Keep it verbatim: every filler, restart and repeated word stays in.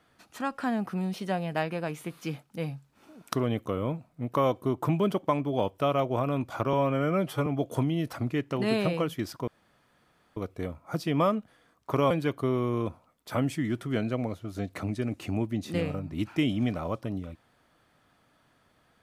추락하는 금융시장에 날개가 있을지. 네. 그러니까요. 그러니까 그 근본적 방도가 없다라고 하는 발언에는 저는 뭐 고민이 담겨 있다고 네. 평가할 수 있을 것 같아요. 하지만 그런 이제 그 잠시 후 유튜브 연장 방송에서 경제는 김우빈 진행하는데 네. 이때 이미 나왔던 이야기.